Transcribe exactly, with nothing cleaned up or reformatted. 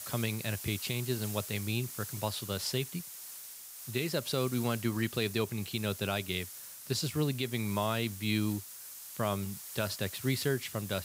upcoming N F P A changes and what they mean for combustible safety. In today's episode, we want to do a replay of the opening keynote that I gave. This is really giving my view from DustX research, from